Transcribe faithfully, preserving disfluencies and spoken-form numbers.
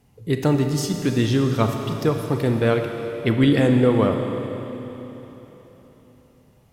est un des disciples des géographes Peter Frankenberg et Wilhelm Lauer.